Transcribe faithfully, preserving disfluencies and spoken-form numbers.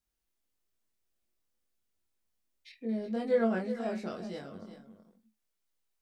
是，但这种还是太少见了。